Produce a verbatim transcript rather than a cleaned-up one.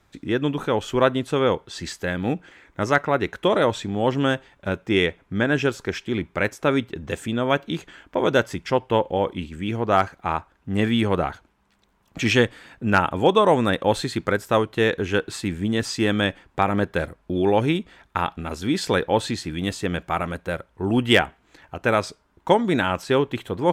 jednoduchého súradnicového systému, na základe ktorého si môžeme tie manažerské štýly predstaviť, definovať ich, povedať si čo to o ich výhodách a nevýhodách. Čiže na vodorovnej osi si predstavte, že si vyniesieme parameter úlohy a na zvislej osi si vyniesieme parameter ľudia. A teraz kombináciou týchto dvoch